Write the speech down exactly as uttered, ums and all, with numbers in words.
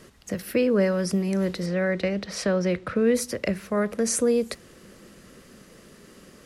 The freeway was nearly deserted, so they cruised effortlessly.